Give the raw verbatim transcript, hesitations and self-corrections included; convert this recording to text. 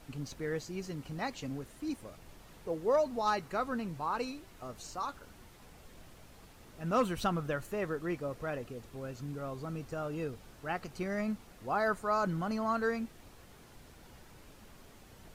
conspiracies in connection with FIFA, the worldwide governing body of soccer. And those are some of their favorite RICO predicates, boys and girls, let me tell you. Racketeering, wire fraud, and money laundering.